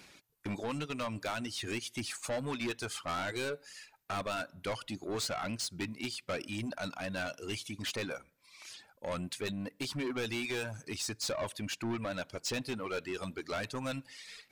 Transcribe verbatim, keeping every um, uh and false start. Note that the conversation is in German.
im Grunde genommen gar nicht richtig formulierte Frage, aber doch die große Angst, bin ich bei Ihnen an einer richtigen Stelle? Und wenn ich mir überlege, ich sitze auf dem Stuhl meiner Patientin oder deren Begleitungen,